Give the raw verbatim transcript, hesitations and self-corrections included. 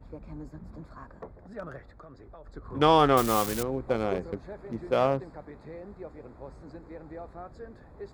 Wer käme sonst in Frage? Sie haben recht, kommen Sie, auf zu Kurs. No, no, no, a mí no me gusta nada de eso. Quizás... Kapitän, die auf ihren Posten sind, während wir auf Fahrt sind, ist